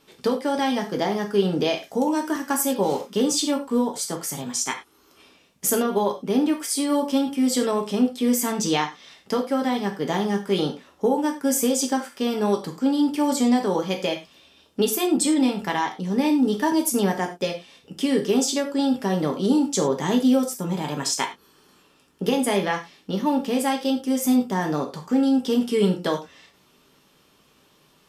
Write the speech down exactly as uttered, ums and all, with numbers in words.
東京大学大学院で工学博士号原子力を取得されました。その後、電力中央研究所の研究参事や東京大学大学院法学政治学系の特任教授などを経て、にせんじゅうねんからよねんにかげつにわたって旧原子力委員会の委員長代理を務められました。現在は日本経済研究センターの特任研究員と